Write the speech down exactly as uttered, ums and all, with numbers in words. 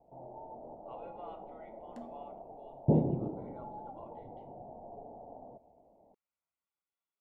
However, after he found about Cole's death, he was very upset about it.